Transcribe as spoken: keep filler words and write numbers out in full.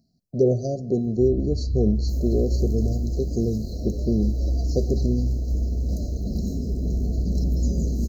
There have been various hints towards a romantic link between Hecate